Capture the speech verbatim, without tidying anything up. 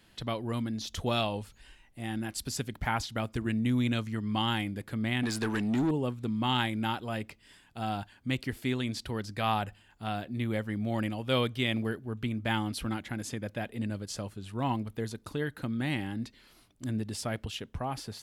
about Romans twelve and that specific passage about the renewing of your mind. The command is the renewal of the mind, not like uh, make your feelings towards God uh, new every morning. Although, again, we're we're being balanced. We're not trying to say that that in and of itself is wrong, but there's a clear command in the discipleship process